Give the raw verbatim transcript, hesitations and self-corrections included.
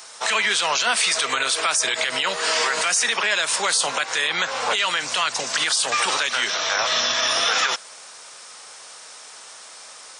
Curieux engin, fils de monospace et de camion, va célébrer à la fois son baptême et en même temps accomplir son tour d'adieu.